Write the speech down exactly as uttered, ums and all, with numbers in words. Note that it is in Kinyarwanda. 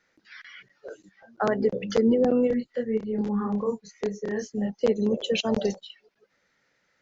Abadepite ni bamwe bitabiriye umuhango wo gusezera Senateri Mucyo Jean de Dieu